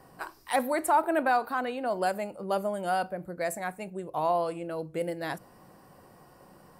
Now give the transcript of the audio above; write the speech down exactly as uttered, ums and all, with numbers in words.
If we're talking about kind of, you know, leveling, leveling up and progressing, I think we've all, you know, been in that